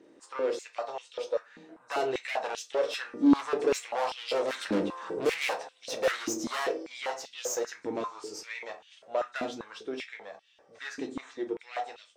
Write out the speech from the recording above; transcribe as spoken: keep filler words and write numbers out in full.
строишься, подумать то, что данный кадр испорчен, и его просто можно уже выкинуть. Но нет, у тебя есть я, и я тебе с этим помогу, со своими монтажными штучками, без каких-либо плагинов.